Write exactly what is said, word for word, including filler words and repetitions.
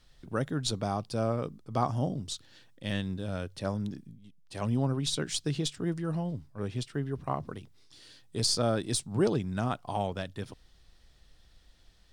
records about uh, about homes, and uh, tell them tell them you want to research the history of your home or the history of your property. It's uh, it's really not all that difficult.